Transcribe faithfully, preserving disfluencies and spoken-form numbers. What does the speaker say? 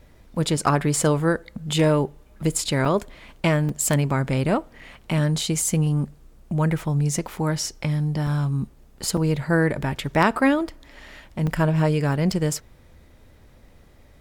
which is Audrey Silver, Joe Fitzgerald, and Sonny Barbado. And she's singing wonderful music for us. And um, so we had heard about your background and kind of how you got into this.